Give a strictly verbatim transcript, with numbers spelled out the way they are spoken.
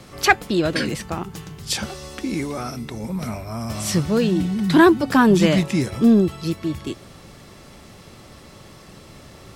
チャッピーはどうですか？チャッピーはどうなのな。すごいトランプ関税 ジーピーティー やろ、うん、ジーピーティー